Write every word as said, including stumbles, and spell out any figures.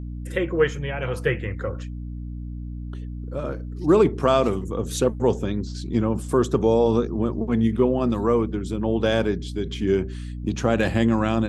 takeaways from the Idaho State game, Coach? Uh, really proud of, of several things. You know, first of all, when, when you go on the road, there's an old adage that you you try to hang around